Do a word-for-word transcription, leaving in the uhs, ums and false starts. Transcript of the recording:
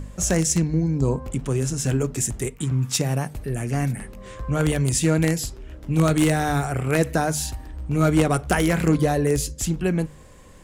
a ese mundo y podías hacer lo que se te hinchara la gana. No había misiones, no había retas, no había batallas royales, simplemente